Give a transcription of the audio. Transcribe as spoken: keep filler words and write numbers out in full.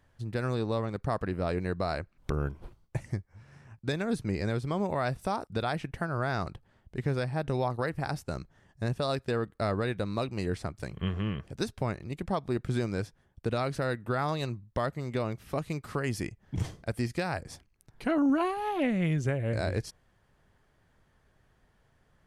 and generally lowering the property value nearby. Burn. They noticed me, and there was a moment where I thought that I should turn around because I had to walk right past them, and I felt like they were uh, ready to mug me or something. Mm-hmm. At this point, and you could probably presume this, the dog started growling and barking and going fucking crazy at these guys. Crazy. Uh, it's